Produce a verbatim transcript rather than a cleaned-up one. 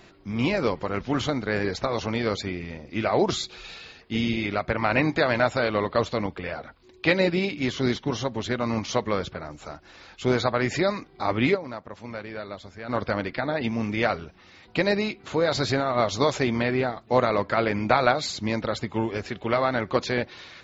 miedo por el pulso entre Estados Unidos y, y la U R S S y la permanente amenaza del holocausto nuclear. Kennedy y su discurso pusieron un soplo de esperanza. Su desaparición abrió una profunda herida en la sociedad norteamericana y mundial. Kennedy fue asesinado a las doce y media hora local en Dallas mientras circulaba en el coche